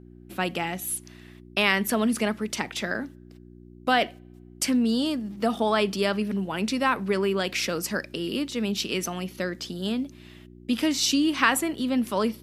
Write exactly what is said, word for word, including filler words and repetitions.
I guess, and someone who's going to protect her. But to me, the whole idea of even wanting to do that really, like, shows her age. I mean, she is only thirteen, because she hasn't even fully